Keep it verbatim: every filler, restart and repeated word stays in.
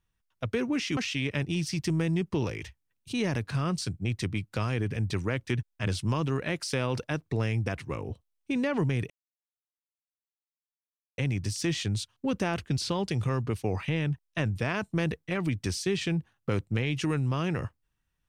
A bit wishy-washy and easy to manipulate, he had a constant need to be guided and directed, and his mother excelled at playing that role. He never made any decisions without consulting her beforehand, and that meant every decision, both major and minor,